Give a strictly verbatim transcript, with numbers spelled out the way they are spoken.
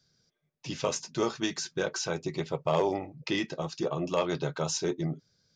Die fast durchwegs bergseitige Verbauung geht auf die Anlage der Gasse im